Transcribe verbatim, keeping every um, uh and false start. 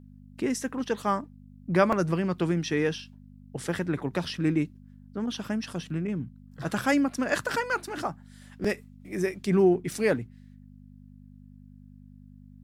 כי ההסתכלות שלך גם על הדברים הטובים שיש, הופכת לכל כך שלילית. זה אומר שהחיים שלך שליליים. אתה חי עם עצמך, איך אתה חי עם עצמך? וזה כאילו הפריע לי.